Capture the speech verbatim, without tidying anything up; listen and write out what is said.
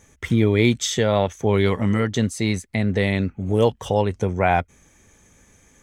P O H uh, for your emergencies, and then we'll call it a wrap.